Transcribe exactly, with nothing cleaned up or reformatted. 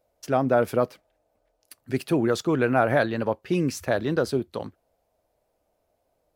Island därför att Victoria skulle den här helgen, det var pingsthelgen dessutom,